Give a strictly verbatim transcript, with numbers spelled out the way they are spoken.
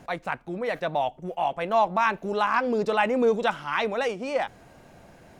ไอสัตว์กูไม่อยากจะบอกกูออกไปนอกบ้านกูล้างมือจนลายนิ้วมือกูจะหายหมดแล้วไอ้เหี้ย